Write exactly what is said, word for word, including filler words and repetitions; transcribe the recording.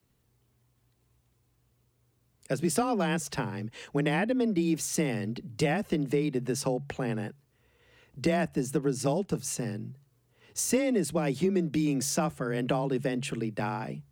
As we saw last time, when Adam and Eve sinned, death invaded this whole planet. Death is the result of sin. Sin is why human beings suffer and all eventually die.